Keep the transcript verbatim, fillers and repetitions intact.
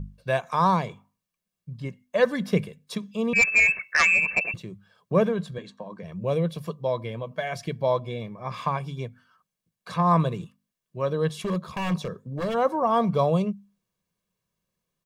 that I get every ticket to any to, whether it's a baseball game, whether it's a football game, a basketball game, a hockey game, comedy, whether it's to a concert, wherever I'm going,